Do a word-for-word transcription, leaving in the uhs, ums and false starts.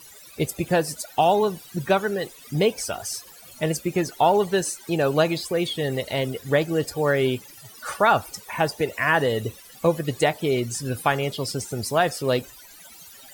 It's because it's all of the government makes us. And it's because all of this, you know, legislation and regulatory cruft has been added over the decades of the financial system's life. So like